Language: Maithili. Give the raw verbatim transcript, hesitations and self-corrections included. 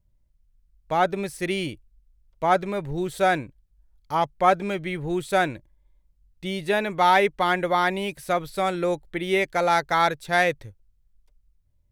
पद्मश्री, पद्मभूषण आ पद्मविभूषण तीजन बाइ पाण्डवानीक सबसँ लोकप्रिय कलाकार छथि।